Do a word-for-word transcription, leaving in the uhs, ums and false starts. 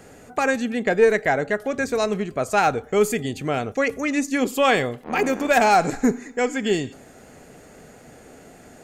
Parando de brincadeira, cara, o que aconteceu lá no vídeo passado foi o seguinte, mano. Foi o início de um sonho, mas deu tudo errado. É o seguinte...